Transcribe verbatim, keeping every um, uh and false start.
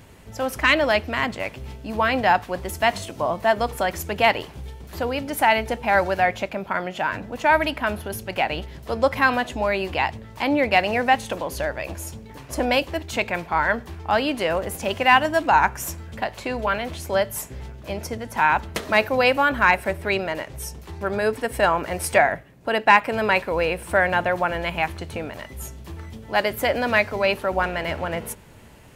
So it's kind of like magic. You wind up with this vegetable that looks like spaghetti. So we've decided to pair it with our chicken parmesan, which already comes with spaghetti, but look how much more you get, and you're getting your vegetable servings. To make the chicken parm, all you do is take it out of the box, cut two one-inch slits into the top, microwave on high for three minutes. Remove the film and stir. Put it back in the microwave for another one and a half to two minutes. Let it sit in the microwave for one minute. When it's